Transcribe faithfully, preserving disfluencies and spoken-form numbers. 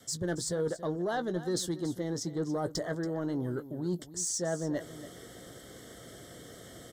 This has been episode eleven of This Week in Fantasy. Good luck to everyone in your week seven